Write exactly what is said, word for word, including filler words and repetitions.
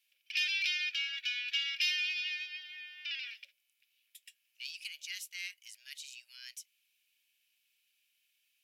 Now you can adjust that as much as you want.